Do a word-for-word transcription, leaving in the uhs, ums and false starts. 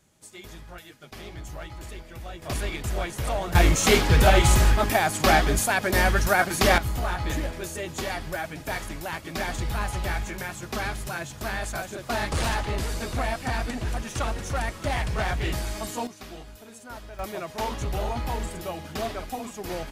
How you shake the dice, I'm past rapping, slapping average rappers, yeah, flapping. But said Jack rapping, facts they lacking, mashing classic action, master craft slash class, I should clap clapping. The crap happened, I just shot the track, cat rapping. I'm sociable, but it's not that I'm inapproachable, I'm supposed to go, like a poster roll.